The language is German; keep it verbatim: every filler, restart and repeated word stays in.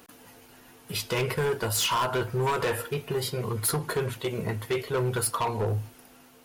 Ich denke, das schadet nur der friedlichen und zukünftigen Entwicklung des Kongo.